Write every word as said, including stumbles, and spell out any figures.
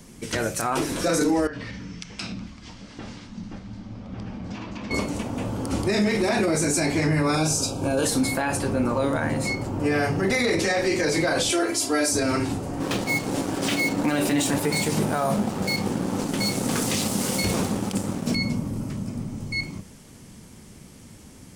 Get down the top. It doesn't work. They didn't make that noise since I came here last. No, this one's faster than the low-rise. Yeah, we're gonna get a cab because we got a short express zone. I'm gonna finish my fixture. Oh.